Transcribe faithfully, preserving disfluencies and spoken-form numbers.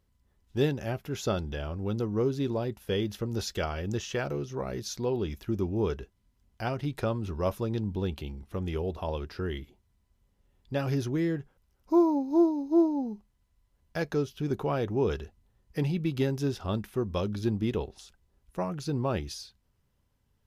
Then after sundown, when the rosy light fades from the sky and the shadows rise slowly through the wood, out he comes ruffling and blinking from the old hollow tree. Now his weird "hoo hoo hoo" echoes through the quiet wood, and he begins his hunt for bugs and beetles, frogs and mice.